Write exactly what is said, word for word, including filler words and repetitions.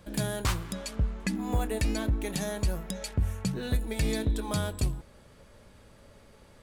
More than I can handle. Lick me a tomato.